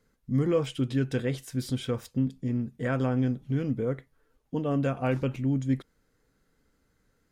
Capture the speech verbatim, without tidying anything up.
Müller studierte Rechtswissenschaften in Erlangen-Nürnberg und an der Albert-Ludwigs